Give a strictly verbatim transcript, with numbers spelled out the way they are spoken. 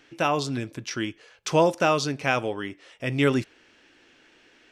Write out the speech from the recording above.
thousand infantry, twelve thousand cavalry, and nearly